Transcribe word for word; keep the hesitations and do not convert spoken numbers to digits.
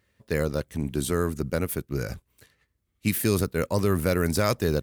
there that can deserve the benefit of that. He feels that there are other veterans out there that